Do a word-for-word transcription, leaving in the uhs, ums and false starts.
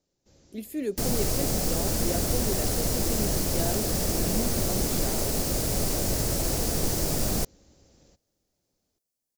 Il fut le premier président et a fondé la Société musicale Youth and Child.